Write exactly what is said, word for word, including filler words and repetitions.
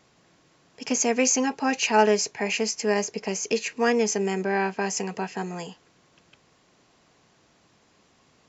Because every Singapore child is precious to us because each one is a member of our Singapore family.